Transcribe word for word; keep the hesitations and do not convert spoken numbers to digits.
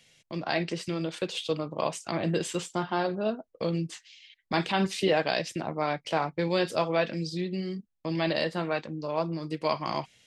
und eigentlich nur eine Viertelstunde brauchst. Am Ende ist es eine halbe und man kann viel erreichen, aber klar, wir wohnen jetzt auch weit im Süden und meine Eltern weit im Norden und die brauchen auch